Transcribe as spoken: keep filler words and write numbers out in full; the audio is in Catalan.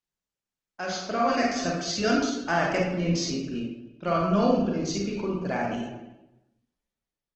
Es troben excepcions a aquest principi, però no un principi contrari.